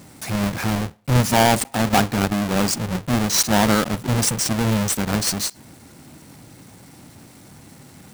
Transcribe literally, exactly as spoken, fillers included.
and how involved al-Baghdadi was in the brutal slaughter of innocent civilians that ISIS